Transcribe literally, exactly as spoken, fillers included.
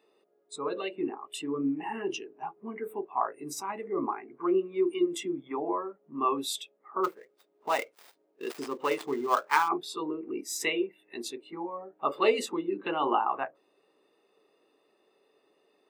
So I'd like you now to imagine that wonderful part inside of your mind bringing you into your most perfect place. This is a place where you are absolutely safe and secure, a place where you can allow that